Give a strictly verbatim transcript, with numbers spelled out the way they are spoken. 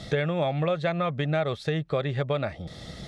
ତେଣୁ ଅମ୍ଳଜାନ ବିନା ରୋଷେଇ କରିହେବ ନାହିଁ ।